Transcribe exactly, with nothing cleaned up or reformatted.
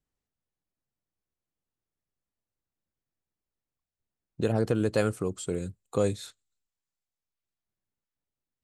دي الحاجات اللي تعمل في الاقصر يعني، كويس.